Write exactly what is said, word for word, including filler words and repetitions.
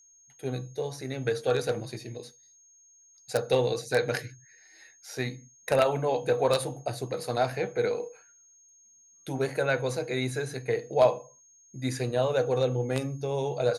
Todos tienen vestuarios hermosísimos. O sea, todos. O sea, sí, cada uno de acuerdo a su, a su personaje, pero tú ves cada cosa que dices es que, wow, diseñado de acuerdo al momento, a la